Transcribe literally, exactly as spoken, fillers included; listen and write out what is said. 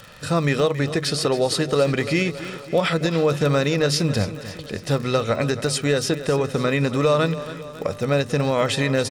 خام غرب تكساس الوسيط الأمريكي واحد وثمانين سنتا، لتبلغ عند التسوية ستة وثمانين دولارا وثمانية وعشرين